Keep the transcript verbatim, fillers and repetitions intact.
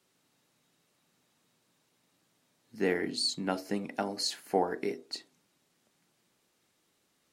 There's nothing else for it.